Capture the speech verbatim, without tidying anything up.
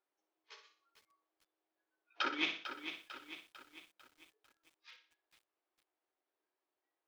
three, three, three, three, three.